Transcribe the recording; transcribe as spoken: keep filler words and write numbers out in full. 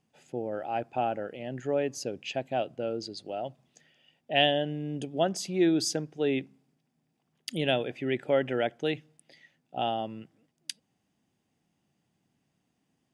for iPod or Android, so check out those as well. And once you simply, you know, if you record directly, um,